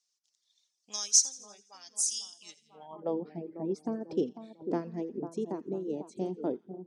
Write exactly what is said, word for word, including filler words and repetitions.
外甥女話知源禾路係喺沙田，但係唔知搭咩嘢車去